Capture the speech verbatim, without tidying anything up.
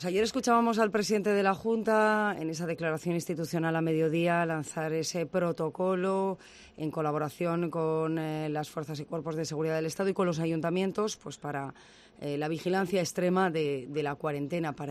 Ayer escuchábamos al presidente de la Junta, en esa declaración institucional a mediodía, lanzar ese protocolo en colaboración con eh, las fuerzas y cuerpos de seguridad del Estado y con los ayuntamientos, pues para eh, la vigilancia extrema de, de la cuarentena. Para